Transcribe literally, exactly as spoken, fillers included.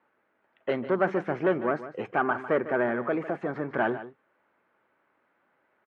En todas estas lenguas está más cerca de la localización central.